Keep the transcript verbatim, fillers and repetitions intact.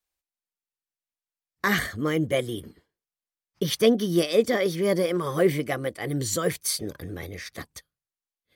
Ach, mein Berlin. Ich denke, je älter ich werde, immer häufiger mit einem Seufzen an meine Stadt.